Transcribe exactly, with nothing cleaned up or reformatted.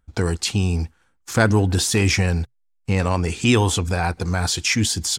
thirteen federal decision. And on the heels of that, the Massachusetts